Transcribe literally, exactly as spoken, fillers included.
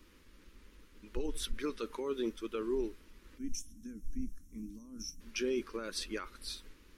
Boats built according to the rule reached their peak in large J-class yachts.